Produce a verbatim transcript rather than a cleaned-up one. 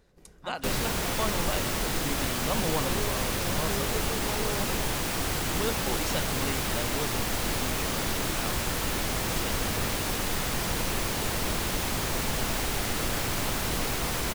Not just like fun of like number one of the world. Also, we're forty-second league that wasn't.